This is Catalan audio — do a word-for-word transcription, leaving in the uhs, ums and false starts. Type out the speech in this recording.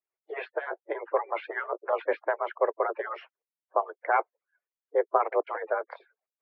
llista informació dels sistemes corporatius del C A P i per les unitats